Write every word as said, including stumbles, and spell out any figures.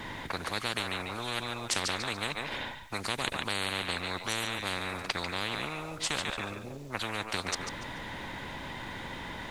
còn có gia đình luôn chào đón mình ấy, mình có bạn bè để ngồi bên và kiểu nói những chuyện mặc dù là tưởng